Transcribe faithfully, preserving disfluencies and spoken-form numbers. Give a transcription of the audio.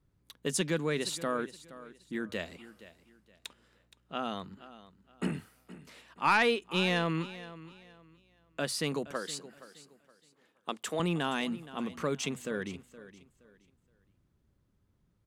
It's a good way to start your day. Um, I am a single person. I'm twenty-nine. I'm approaching thirty.